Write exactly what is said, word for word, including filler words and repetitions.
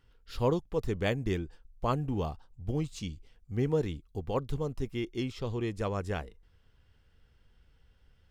সড়কপথে ব্যান্ডেল, পান্ডুয়া, বৈঁচি, মেমারী ও বর্ধমান থেকে এই শহরে যাওয়া যায়